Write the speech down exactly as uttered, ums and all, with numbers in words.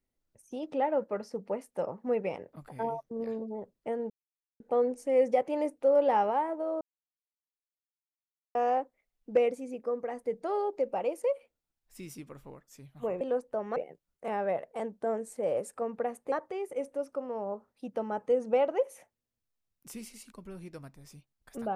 Sí, claro, por supuesto. Muy bien. Ok, ya. Am, entonces, ¿ya tienes todo lavado? A ver si si compraste todo, ¿te parece? Sí, sí, por favor, sí, Muy mejor. bien. Los tomates. Bien. A ver, entonces, ¿compraste tomates? Estos como jitomates verdes. Sí, sí, sí, compré dos jitomates, sí. Acá están. Va.